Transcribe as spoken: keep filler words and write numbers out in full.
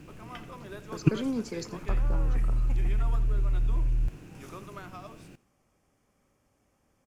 Расскажи мне интересный факт о мужиках.